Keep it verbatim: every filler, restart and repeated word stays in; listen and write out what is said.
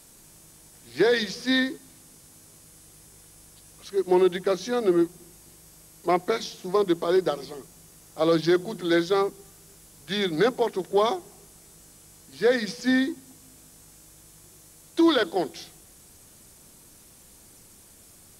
J'ai ici, parce que mon éducation ne m'empêche souvent de parler d'argent. Alors j'écoute les gens dire n'importe quoi. J'ai ici tous les comptes.